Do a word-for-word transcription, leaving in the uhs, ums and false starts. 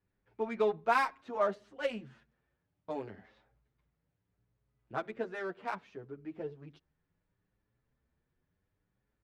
But we go back to our slave owners. Not because they were captured, but because we